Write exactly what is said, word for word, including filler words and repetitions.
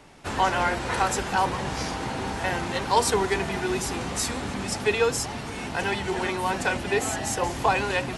on our concept album. And, and also we're going to be releasing two music videos. I know you've been waiting a long time for this, so finally I can